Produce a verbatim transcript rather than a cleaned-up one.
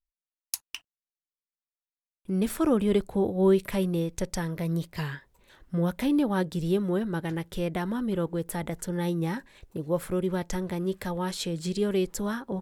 Nĩ bũrũri ũrĩkũ ũĩkaine ta Tanganyika? Mwaka-inĩ wa ngiri ĩmwe magana kenda ma mĩrongo ĩtandatũ na inya nĩguo bũrũri wa Tanganyika wacenjirio rĩtwa